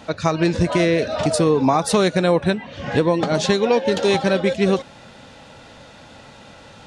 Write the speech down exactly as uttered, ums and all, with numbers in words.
খালবিল থেকে কিছু মাছও এখানে ওঠেন এবং সেগুলো কিন্তু এখানে বিক্রি হচ্ছে।